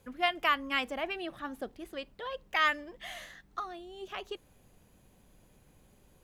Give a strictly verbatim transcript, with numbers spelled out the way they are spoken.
เพื่อนกันไงจะได้ไม่มีความสุขที่สวิตด้วยกันอ๋อยแค่คิด